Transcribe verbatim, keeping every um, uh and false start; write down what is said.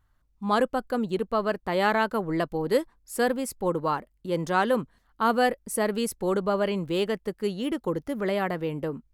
மறுபக்கம் இருப்பவர் தயாராக உள்ளபோது சர்வீஸ் போடுவார், என்றாலும் அவர் சர்வீஸ் போடுபவரின் வேகத்துக்கு ஈடுகொடுத்து விளையாட வேண்டும்.